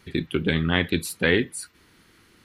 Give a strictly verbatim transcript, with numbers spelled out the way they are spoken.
to the United States